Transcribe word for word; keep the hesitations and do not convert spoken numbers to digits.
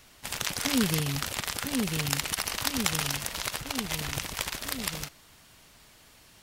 Breathing, breathing, breathing, breathing, breathing.